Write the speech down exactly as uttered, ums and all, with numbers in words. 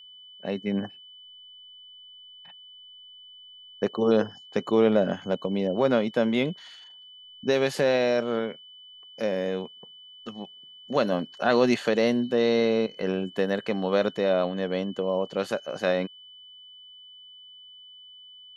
Ahí tienes, te cubre, te cubre la, la comida. Bueno, y también debe ser, eh, bu- bueno, algo diferente el tener que moverte a un evento, a otro. O sea, o sea, en